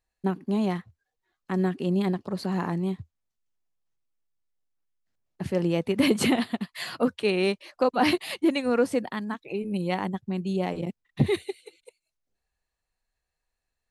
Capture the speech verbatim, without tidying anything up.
Anaknya ya, anak ini anak perusahaannya affiliated aja. Oke, kok Pak jadi ngurusin anak ini ya, anak media ya.